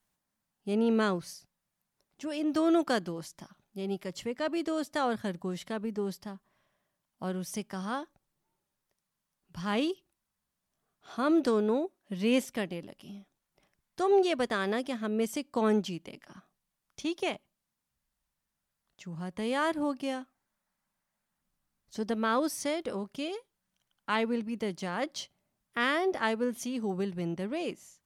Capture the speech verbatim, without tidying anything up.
यानी माउस, जो इन दोनों का दोस्त था, यानी कछुए का भी दोस्त था और खरगोश का भी दोस्त था। और उससे कहा, भाई हम दोनों रेस करने लगे हैं, तुम ये बताना कि हम में से कौन जीतेगा, ठीक है? चूहा तैयार हो गया। So the mouse said, okay, I will be the judge and I will see who will win the race.